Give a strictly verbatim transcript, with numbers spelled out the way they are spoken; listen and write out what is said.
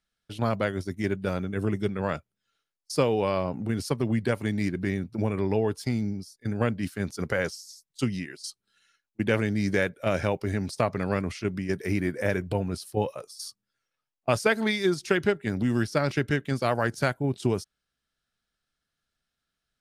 linebackers that get it done, and they're really good in the run. So um, it's something we definitely need, to being one of the lower teams in run defense in the past two years. We definitely need that uh, help, and him stopping the run should be an aided added bonus for us. Uh, secondly is Trey Pipkins. We re-signed Trey Pipkins, our right tackle, to a